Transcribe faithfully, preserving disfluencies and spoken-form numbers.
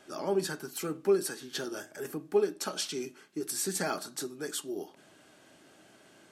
The armies had to throw bullets at each other, and if a bullet touched you, you had to sit out until the next war.